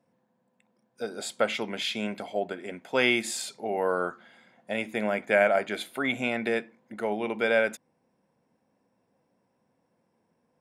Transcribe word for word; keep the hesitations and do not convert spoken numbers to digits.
a special machine to hold it in place or anything like that. I just freehand it, go a little bit at a time.